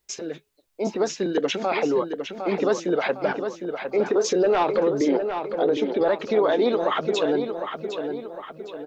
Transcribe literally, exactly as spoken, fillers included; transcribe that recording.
انت بس اللي بشوفها حلوه، انت بس اللي بحبها، انت بس اللي انا هرتبط بيها. انا شفت بنات كتير وقليل وما حبيتش انا